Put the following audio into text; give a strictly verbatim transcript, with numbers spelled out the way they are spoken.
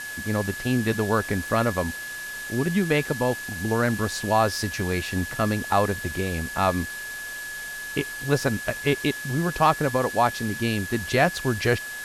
you know, the team did the work in front of him. What did you make about Laurent Brossoit's situation coming out of the game? Um, it, listen, it, it, we were talking about it watching the game. The Jets were just